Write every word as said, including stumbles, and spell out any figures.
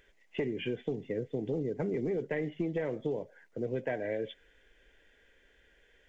谢律师送钱送东西，他们有没有担心这样做可能会带来